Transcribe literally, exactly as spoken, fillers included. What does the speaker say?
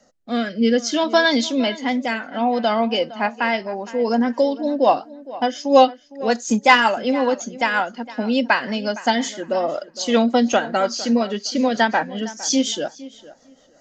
嗯，你的期中分呢？你是不是没参加？然后我等会儿给他发一个，我说我跟他沟通过，他说我请假了，因为我请假了，他同意把那个三十的期中分转到期末，就期末占百分之七十。